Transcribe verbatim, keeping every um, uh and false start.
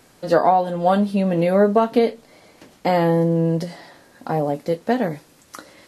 These are all in one humanure bucket, and I liked it better.